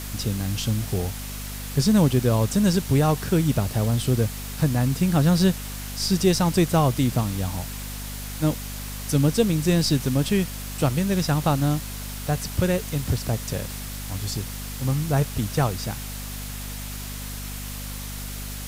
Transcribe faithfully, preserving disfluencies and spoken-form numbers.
以前难生活。可是呢，我觉得哦，真的是不要刻意把台湾说的很难听，好像是世界上最糟的地方一样哦。那怎么证明这件事？怎么去转变这个想法呢？ Let's put it in perspective。哦，就是我们来比较一下。